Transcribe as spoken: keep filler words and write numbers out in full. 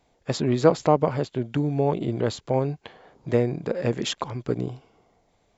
as a result Starbucks has to do more in response than the average company